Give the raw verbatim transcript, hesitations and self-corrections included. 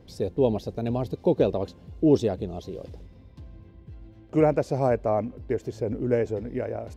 ja tuomassa tänne mahdollisesti kokeiltavaksi uusiakin asioita. Kyllähän tässä haetaan tietysti sen yleisön ja, ja